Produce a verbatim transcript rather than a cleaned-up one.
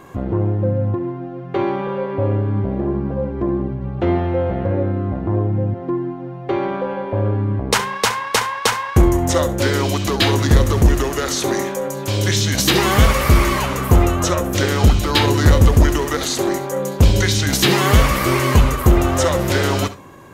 Top down with the rollie out the window, that's me. This shit's sweet. Top down with the rollie out the window, that's me. This shit's sweet. Top down with